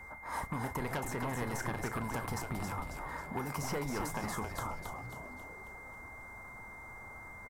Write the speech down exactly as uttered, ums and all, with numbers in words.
Mi mette le calze nere e le scarpe con i tacchi a spillo. Vuole che sia io a stare sotto.